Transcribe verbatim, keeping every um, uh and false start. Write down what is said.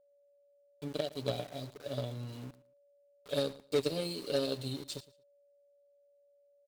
in pratica eh, ehm, eh, vedrei eh, di cioè,